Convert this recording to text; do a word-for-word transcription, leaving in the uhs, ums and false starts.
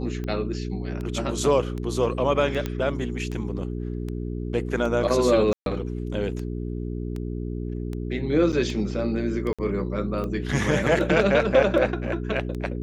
olmuş kardeşim bu ya. Bu, bu zor, bu zor ama ben ben bilmiştim bunu. Beklenenden kısa sürede sanırım. Evet. Bilmiyoruz ya şimdi, sen de bizi koparıyorsun. Ben daha zekiyim bayağı.